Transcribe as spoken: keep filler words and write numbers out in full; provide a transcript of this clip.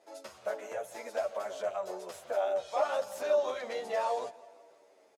Так я всегда, пожалуйста, поцелуй меня.